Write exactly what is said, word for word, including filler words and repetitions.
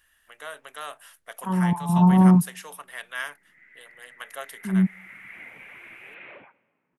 มันก็มันก็แต่คอ๋นไทยก็เข้าไปอทำ sexual content นะเนี่ยมันมันก็ถึงขนาด